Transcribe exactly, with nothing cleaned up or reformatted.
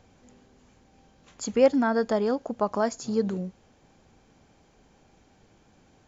теперь надо тарелку покласть еду